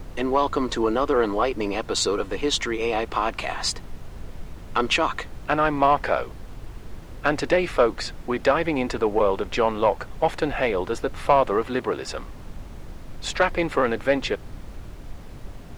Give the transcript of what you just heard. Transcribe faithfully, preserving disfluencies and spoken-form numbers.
and welcome to another enlightening episode of the History A I Podcast. I'm Chuck. And I'm Marco. And today, folks, we're diving into the world of John Locke, often hailed as the father of liberalism. Strap in for an adventure.